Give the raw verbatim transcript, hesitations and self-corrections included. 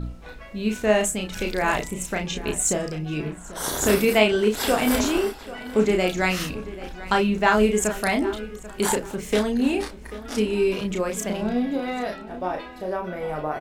You first need to figure out if this friendship is serving you. So do they lift your energy or do they drain you? Are you valued as a friend? Is it fulfilling you? Do you enjoy spending?